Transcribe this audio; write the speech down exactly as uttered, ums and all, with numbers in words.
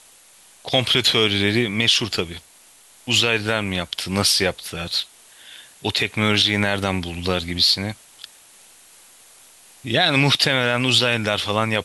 Komplo teorileri meşhur tabii. Uzaylılar mı yaptı, nasıl yaptılar, o teknolojiyi nereden buldular gibisini. Yani muhtemelen uzaylılar falan